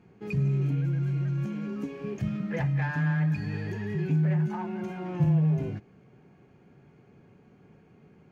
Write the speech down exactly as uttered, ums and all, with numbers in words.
ព្រះកាជីព្រះអង្គ